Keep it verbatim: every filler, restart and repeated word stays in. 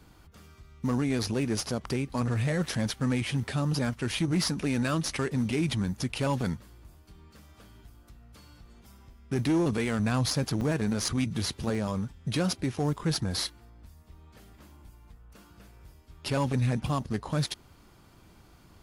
Maria's latest update on her hair transformation comes after she recently announced her engagement to Kelvin. The duo they are now set to wed in a sweet display on Just Before Christmas. Kelvin had popped the question